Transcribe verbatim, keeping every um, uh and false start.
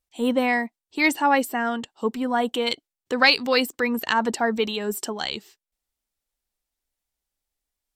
"Hey there, here's how I sound, hope you like it." The right voice brings Avatar videos to life.